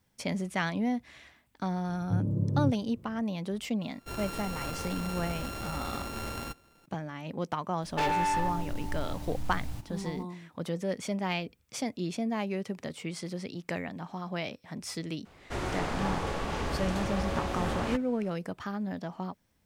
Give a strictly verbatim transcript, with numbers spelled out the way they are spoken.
前是这样，因为呃，二零一八年就是去年会再来，是因为呃，本来我祷告的时候也是希望有一个伙伴，就是我觉得现在现以现在 YouTube 的趋势，就是一个人的话会很吃力，对，那所以那时候是祷告说，哎，如果有一个 partner 的话，